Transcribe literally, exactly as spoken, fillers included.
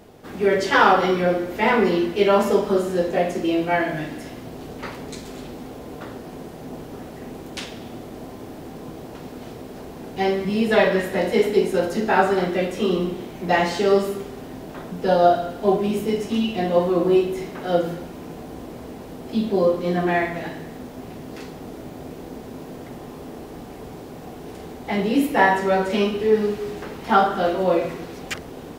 your child and your family, it also poses a threat to the environment. And these are the statistics of two thousand thirteen that shows the obesity and overweight of people in America. And these stats were obtained through health dot org.